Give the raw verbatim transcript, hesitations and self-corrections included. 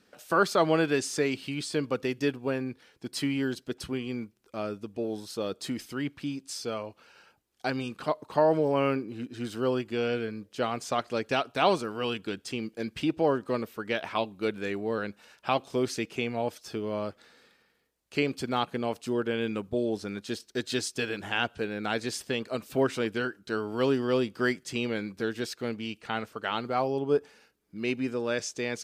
First, I wanted to say Houston, but they did win the two years between uh, the Bulls' uh, two three-peats. So, I mean, Karl Malone, who's really good, and John Stockton, like that, that was a really good team. And people are going to forget how good they were and how close they came off to uh, came to knocking off Jordan and the Bulls, and it just it just didn't happen. And I just think, unfortunately, they're they're a really really great team, and they're just going to be kind of forgotten about a little bit. Maybe the Last Dance